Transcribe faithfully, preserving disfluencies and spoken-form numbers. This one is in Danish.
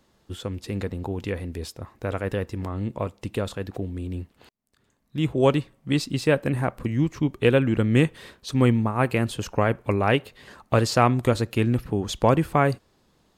som tænker, at det er en god idé at investere. Der er der rigtig, rigtig mange, og det giver også rigtig god mening. Lige hurtigt, hvis I ser den her på YouTube eller lytter med, så må I meget gerne subscribe og like, og det samme gør sig gældende på Spotify.